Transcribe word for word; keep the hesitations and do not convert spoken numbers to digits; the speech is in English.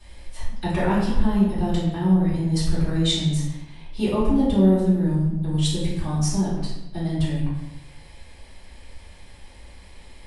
After occupying about an hour in these preparations, he opened the door of the room in which the Vicomte slept and entered.